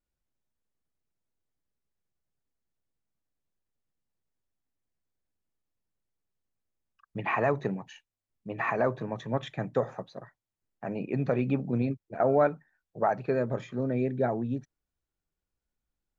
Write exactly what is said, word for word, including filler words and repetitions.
من حلاوه الماتش، من حلاوه الماتش الماتش كان تحفه بصراحه. يعني انتر يجيب جونين في الاول، وبعد كده برشلونه يرجع ويجي.